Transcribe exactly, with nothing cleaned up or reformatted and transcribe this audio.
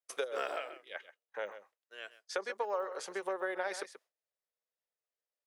the yeah. yeah. yeah. Some people are some people are very nice.